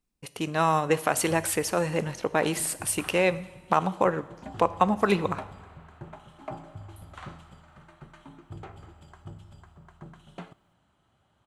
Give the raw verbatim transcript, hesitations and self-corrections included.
destino de fácil acceso desde nuestro país. Así que vamos por, po- vamos por Lisboa.